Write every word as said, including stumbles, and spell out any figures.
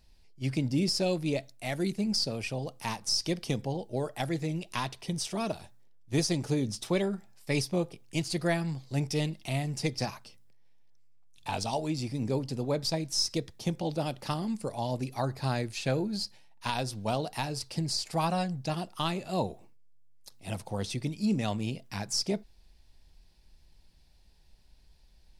You can do so via Everything Social at Skip Kimpel or Everything at Constrata. This includes Twitter, Facebook, Instagram, LinkedIn, and TikTok. As always, you can go to the website skip kimpel dot com for all the archived shows, as well as constrata dot io. And of course, you can email me at skip